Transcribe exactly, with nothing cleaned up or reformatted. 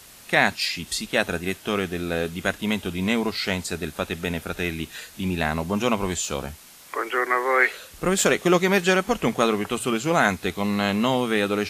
Cacci, psichiatra, direttore del Dipartimento di Neuroscienze del Fate Bene Fratelli di Milano. Buongiorno professore. Buongiorno a voi. Professore, quello che emerge dal rapporto è un quadro piuttosto desolante, con nove adolescenti